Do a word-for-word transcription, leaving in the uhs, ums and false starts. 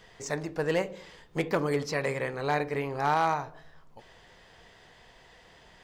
சந்திப்பதிலே மிக்க மகிழ்ச்சி அடைகிறேன். நல்லா இருக்கிறீங்களா?